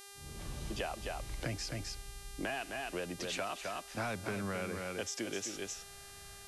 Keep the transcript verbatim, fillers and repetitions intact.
Good job, good job. Thanks, thanks. Matt, Matt, ready to ready chop? chop? I've been ready. ready. Let's do Let's this. Do this.